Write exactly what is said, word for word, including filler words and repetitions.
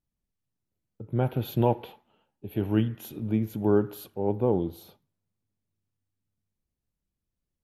It matters not if he reads these words or those.